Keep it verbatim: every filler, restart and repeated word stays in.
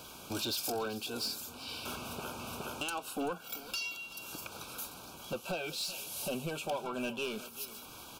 which is four inches. Now for the post, and here's what we're going to do.